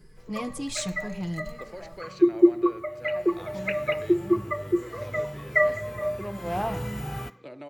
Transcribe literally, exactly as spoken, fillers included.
Nancy shook her head. The first question I wanted to ask you maybe, would probably be... No, no,